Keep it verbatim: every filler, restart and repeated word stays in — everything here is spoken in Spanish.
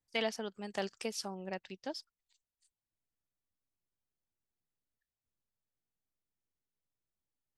de la salud mental que son gratuitos.